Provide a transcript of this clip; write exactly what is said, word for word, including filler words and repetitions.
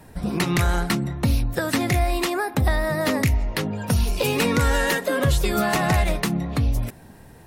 Inima, toți vrea inima ta. Inima, tu nu știi oare